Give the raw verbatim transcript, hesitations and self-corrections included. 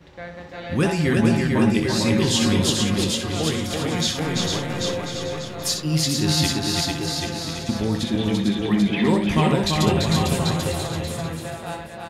Whether you're running a single stream or a three stream, it's easy to see. Your products will